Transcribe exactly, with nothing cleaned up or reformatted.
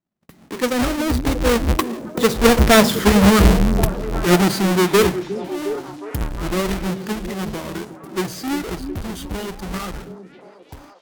Because I know most people just walk past free money every single day without even thinking about it. They see it as too small to matter.